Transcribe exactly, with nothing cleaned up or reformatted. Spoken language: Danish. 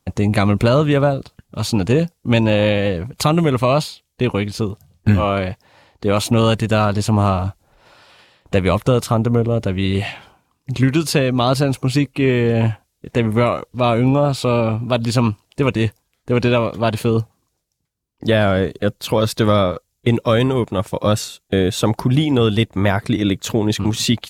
at det er en gammel plade, vi har valgt, og sådan er det. Men øh, Tondemølle for os, det er rykketid. Mm. Og øh, det er også noget af det, der ligesom har... Da vi opdagede Tondemøller, da vi lyttede til meget til hans musik, øh, da vi var, var yngre, så var det ligesom... Det var det. Det var det, der var, var det fede. Ja, jeg tror også, det var en øjenåbner for os, øh, som kunne lide noget lidt mærkelig elektronisk mm. musik,